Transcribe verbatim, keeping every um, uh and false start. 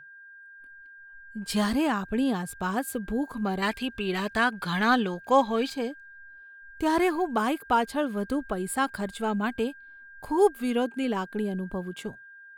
જ્યારે આપણી આસપાસ ભૂખમરાથી પીડાતા ઘણા લોકો હોય છે, ત્યારે હું બાઇક પાછળ વધુ પૈસા ખર્ચવા માટે ખૂબ વિરોધની લાગણી અનુભવું છું.